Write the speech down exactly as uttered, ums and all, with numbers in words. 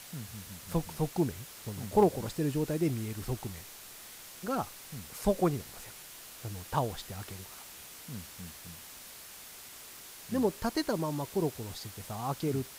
側面、そのコロコロしてる状態で見える側面が底になりますよ。あの倒して開けるから。でも立てたまんまコロコロしててさ、開ける